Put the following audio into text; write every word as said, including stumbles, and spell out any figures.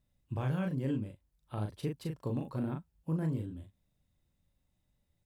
ᱵᱷᱟᱸᱲᱟᱲ ᱧᱮᱞ ᱢᱮ ᱟᱨ ᱪᱮᱫ ᱪᱮᱫ ᱠᱚᱢᱚᱜ ᱠᱟᱱᱟ ᱚᱱᱟ ᱧᱮᱞ ᱢᱮ ᱾